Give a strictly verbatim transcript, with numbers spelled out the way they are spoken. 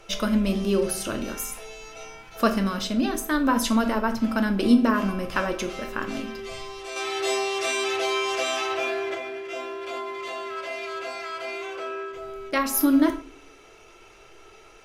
دانشگاه ملی استرالیا است. فاطمه هاشمی هستم و از شما دعوت میکنم به این برنامه توجه بفرمایید. در سنت